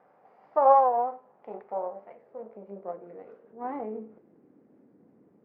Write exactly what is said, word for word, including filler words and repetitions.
four. Okay, four. It's like so busybody. Like, why?